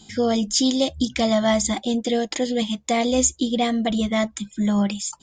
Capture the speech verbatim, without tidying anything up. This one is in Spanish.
frijol, chile y calabaza, entre otros vegetales y gran variedad de flores.